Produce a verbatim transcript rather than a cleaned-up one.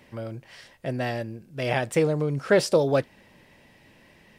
Moon. And then they had Sailor Moon Crystal, what